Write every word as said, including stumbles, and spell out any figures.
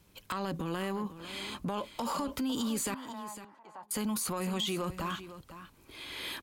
Alebo Lev bol ochotný ísť za cenu svojho života.